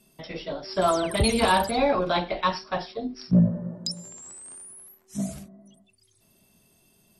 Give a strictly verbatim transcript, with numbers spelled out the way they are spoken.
Shilla. So if any of you out there would like to ask questions.